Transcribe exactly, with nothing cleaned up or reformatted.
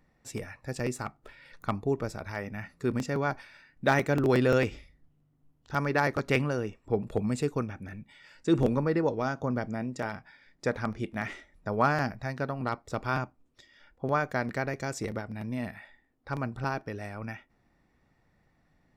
เสียถ้าใช้ศัพท์คำพูดภาษาไทยนะคือไม่ใช่ว่าได้ก็รวยเลยถ้าไม่ได้ก็เจ๊งเลยผมผมไม่ใช่คนแบบนั้นซึ่งผมก็ไม่ได้บอกว่าคนแบบนั้นจะจะทำผิดนะแต่ว่าท่านก็ต้องรับสภาพเพราะว่าการกล้าได้กล้าเสียแบบนั้นเนี่ยถ้ามันพลาดไปแล้วนะ